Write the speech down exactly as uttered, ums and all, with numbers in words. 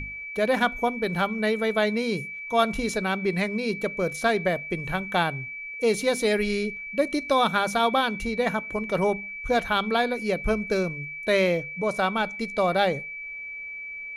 จะได้รับความเป็นธรรมในไวๆนี้ก่อนที่สนามบินแห่งนี้จะเปิดใช้แบบเป็นทางการเอเชียเสรีได้ติดต่อหาชาวบ้านที่ได้รับผลกระทบเพื่อถามรายละเอียดเพิ่มเติมแต่บ่สามารถติดต่อได้